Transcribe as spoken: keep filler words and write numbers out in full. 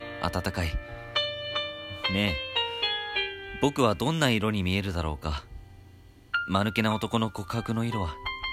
暖かい。ねえ、僕はどんな色に見えるだろうか。間抜けな男の告白の色は